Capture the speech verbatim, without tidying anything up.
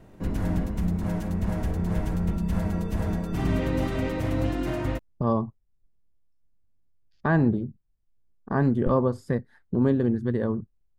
اه، عندي عندي اه بس ممل بالنسبة لي قوي.